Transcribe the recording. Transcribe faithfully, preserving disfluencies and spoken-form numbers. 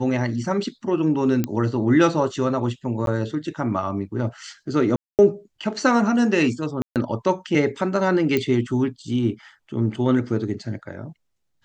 연봉의 한 이십, 삼십 퍼센트 정도는 그래서 올려서 지원하고 싶은 거에 솔직한 마음이고요. 그래서 연봉 협상을 하는 데 있어서는 어떻게 판단하는 게 제일 좋을지 좀 조언을 구해도 괜찮을까요?